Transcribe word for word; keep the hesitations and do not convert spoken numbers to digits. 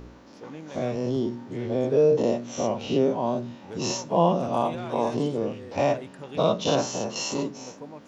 Finally, remember that from here on, it's all about growing your pet, not just as seeds.